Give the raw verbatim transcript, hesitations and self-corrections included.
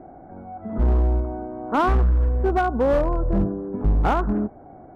Ах, свобода, ах,